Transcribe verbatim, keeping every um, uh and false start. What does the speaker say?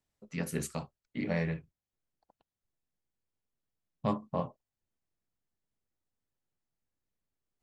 ってやつですか、いわゆる。あ、あ、